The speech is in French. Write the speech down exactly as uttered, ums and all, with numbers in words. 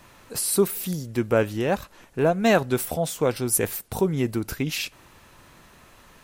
Sophie de Bavière, la mère de François-Joseph Ier d'Autriche,